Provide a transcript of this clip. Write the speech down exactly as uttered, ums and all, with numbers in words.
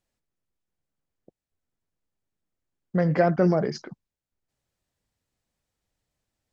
Me encanta el marisco.